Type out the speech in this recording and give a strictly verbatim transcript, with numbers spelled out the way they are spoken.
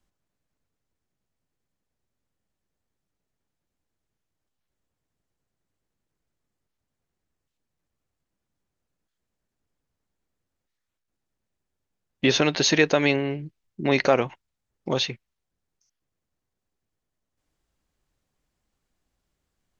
¿Y eso no te sería también muy caro o así?